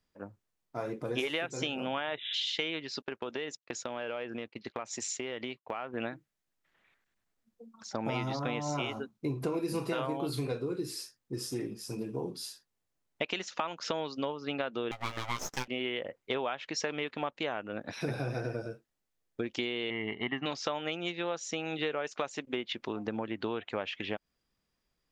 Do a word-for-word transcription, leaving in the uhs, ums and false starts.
Aí parece e ele é assim, legal. Não é cheio de superpoderes, porque são heróis meio que de classe C ali, quase, né? São meio ah, desconhecidos. Então eles não têm então... a ver com os Vingadores? Esses Thunderbolts? É que eles falam que são os novos Vingadores. E eu acho que isso é meio que uma piada, né? Porque eles não são nem nível assim de heróis classe B, tipo Demolidor, que eu acho que já